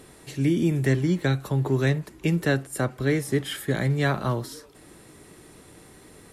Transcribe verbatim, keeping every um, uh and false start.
lieh ihn der Ligakonkurrent Inter Zaprešić für ein Jahr aus.